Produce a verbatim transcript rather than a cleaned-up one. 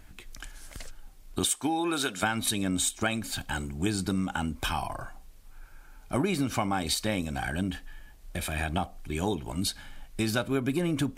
The school is advancing in strength and wisdom and power. A reason for my staying in Ireland, if I had not the old ones, is that we're beginning to